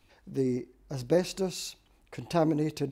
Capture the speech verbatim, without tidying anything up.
The asbestos contaminated